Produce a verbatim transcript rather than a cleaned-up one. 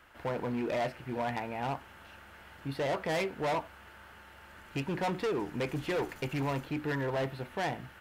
point when you ask if you want to hang out. You say, okay, well, he can come too. Make a joke if you want to keep her in your life as a friend.